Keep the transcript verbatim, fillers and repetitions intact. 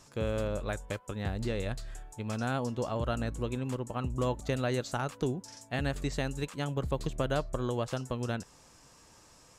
ke light papernya aja ya, dimana untuk Aura Network ini merupakan blockchain layer satu N F T centric yang berfokus pada perluasan penggunaan